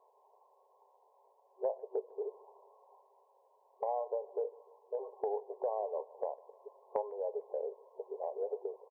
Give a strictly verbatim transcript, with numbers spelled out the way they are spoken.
Let me put this. Now then, let's import the dialogue track from the editor, if you like the editor.